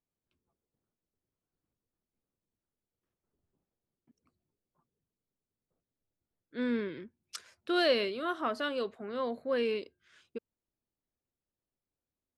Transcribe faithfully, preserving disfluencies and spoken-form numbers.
嗯，对，因为好像有朋友会